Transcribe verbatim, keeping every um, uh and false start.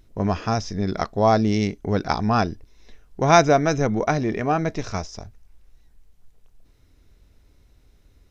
ومحاسن الأقوال والأعمال، وهذا مذهب أهل الإمامة خاصة.